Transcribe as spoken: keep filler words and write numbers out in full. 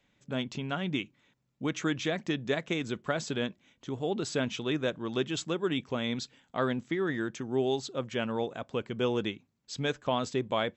nineteen ninety, which rejected decades of precedent to hold essentially that religious liberty claims are inferior to rules of general applicability. Smith caused a bipartisan